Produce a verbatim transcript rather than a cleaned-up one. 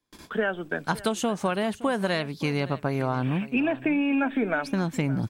χρειάζονται. Αυτός ο φορέας που εδρεύει, κυρία Παπαϊωάννου? Είναι στην Αθήνα. Στην Αθήνα.